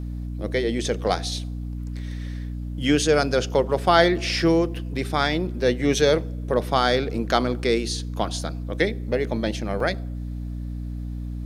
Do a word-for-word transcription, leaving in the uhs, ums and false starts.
okay, a user class. User underscore profile should define the user profile in camel case constant, okay? Very conventional, right?